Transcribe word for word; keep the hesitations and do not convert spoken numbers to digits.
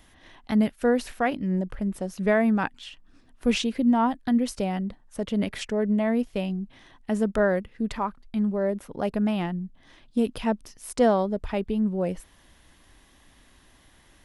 and it first frightened the princess very much, for she could not understand such an extraordinary thing as a bird who talked in words like a man, yet kept still the piping voice.